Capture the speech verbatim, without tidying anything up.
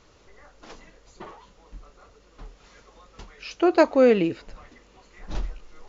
что такое лифт